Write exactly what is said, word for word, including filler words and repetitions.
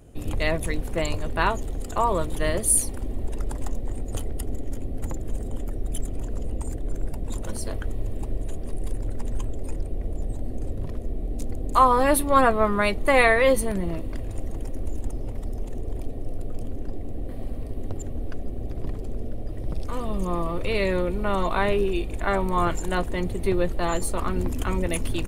read everything about all of this. What's it? Oh, there's one of them right there, isn't it? Oh, ew, no, I I want nothing to do with that, so I'm I'm gonna keep